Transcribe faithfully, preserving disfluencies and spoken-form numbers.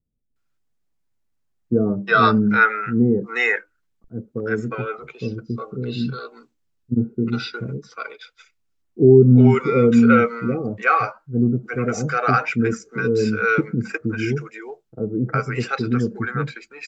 Ja, Ja, ähm, ähm, nee, nee, es war es war wirklich, wirklich, es war wirklich ähm, eine schöne eine schöne Zeit. Zeit. Und Und ähm, ähm, ja, ja, wenn du das wenn du gerade das gerade ansprichst ansprichst mit mit ähm, ähm, Fitnessstudio, Fitnessstudio, also ich also hatte ich das hatte das Problem Problem natürlich nicht.